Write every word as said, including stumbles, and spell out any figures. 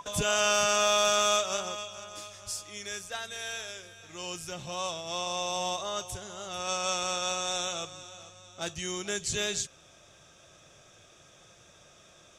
سینه زن روزه هاتم مدیون چشم